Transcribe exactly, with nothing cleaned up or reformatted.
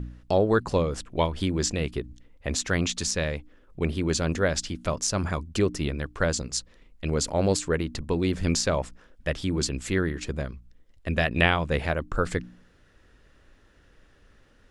All were clothed while he was naked, and strange to say, when he was undressed he felt somehow guilty in their presence, and was almost ready to believe himself that he was inferior to them, and that now they had a perfect